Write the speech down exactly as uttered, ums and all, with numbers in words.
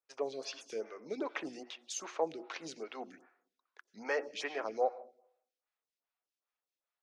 dans un système monoclinique sous forme de prisme double, mais généralement